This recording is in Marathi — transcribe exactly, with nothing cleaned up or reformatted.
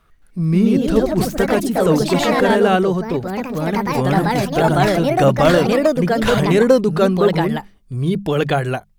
मी इथं पुस्तकाची चौकशी करायला आलो होतो, पण पुस्तकाचं गबाळ दुकान बघून मी पळ काढला.